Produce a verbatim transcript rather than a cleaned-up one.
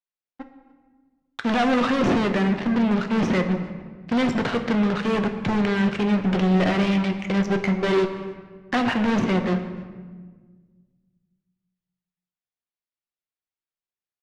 لا، ملوخية سادة، أنا بحب الملوخية سادة. في ناس بتحط الملوخية بالتونة، في ناس بالأرانب، في ناس بالجمبري. أنا بحبها سادة.